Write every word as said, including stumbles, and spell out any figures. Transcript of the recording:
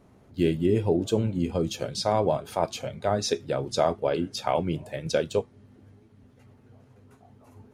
爺爺好鍾意去長沙灣發祥街食油炸鬼炒麵艇仔粥